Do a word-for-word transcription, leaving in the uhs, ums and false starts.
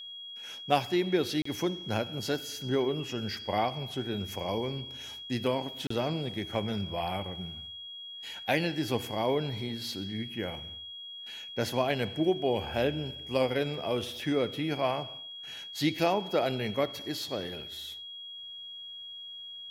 Nachdem wir sie gefunden hatten, setzten wir uns und sprachen zu den Frauen, die dort zusammengekommen waren. Eine dieser Frauen hieß Lydia. Das war eine Purpurhändlerin aus Thyatira. Sie glaubte an den Gott Israels.